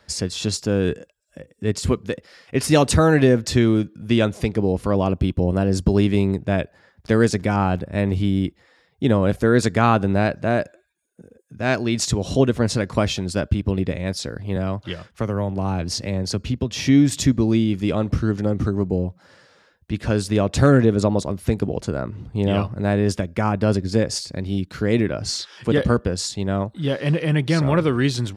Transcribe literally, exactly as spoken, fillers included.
So it's just a, it's what the, it's the alternative to the unthinkable for a lot of people, and that is believing that there is a God, and he, you know, if there is a God, then that that that leads to a whole different set of questions that people need to answer, you know, yeah. for their own lives. And so people choose to believe the unproved and unprovable because the alternative is almost unthinkable to them, you know, yeah. and that is that God does exist and he created us with yeah. a purpose, you know? Yeah. And, and again, so. one of the reasons